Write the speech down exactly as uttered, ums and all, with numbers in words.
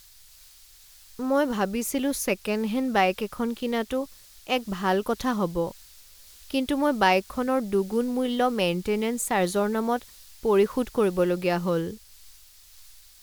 মই ভাবিছিলোঁ second hand bike এখন কিনাটো এক ভাল কথা হ'ব, কিন্তু মই বাইকখনৰ দুগুণ মূল্য মেইণ্টেনেঞ্চ চাৰ্জৰ নামত পৰিশোধ কৰিবলগীয়া হ'ল।